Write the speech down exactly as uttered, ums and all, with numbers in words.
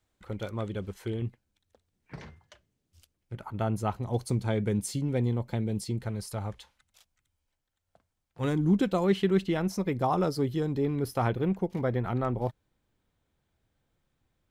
Könnt ihr immer wieder befüllen. Mit anderen Sachen. Auch zum Teil Benzin, wenn ihr noch keinen Benzinkanister habt. Und dann lootet ihr euch hier durch die ganzen Regale. Also hier in denen müsst ihr halt drin gucken. Bei den anderen braucht